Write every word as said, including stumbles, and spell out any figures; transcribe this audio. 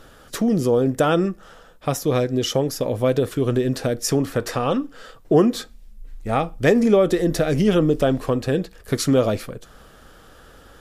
tun sollen, dann hast du halt eine Chance auf weiterführende Interaktion vertan. Und ja, wenn die Leute interagieren mit deinem Content, kriegst du mehr Reichweite.